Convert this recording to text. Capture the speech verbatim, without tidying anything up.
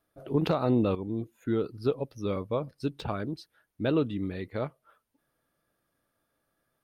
Unter anderem für The Observer, The Times, Melody Maker